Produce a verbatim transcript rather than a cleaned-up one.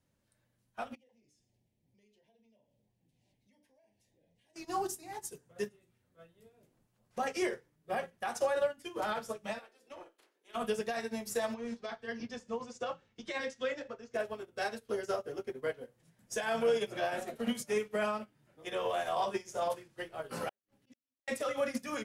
How do we get these? Major, how do we know? You're correct. How do you know it's the answer? By, by ear. By ear, right? That's how I learned too. I was like, man, I just know it. You know, there's a guy named Sam Williams back there. He just knows his stuff. He can't explain it, but this guy's one of the baddest players out there. Look at it right there. Sam Williams, guys. He produced Dave Brown, you know, and all these, all these great artists. Right? He can't tell you what he's doing.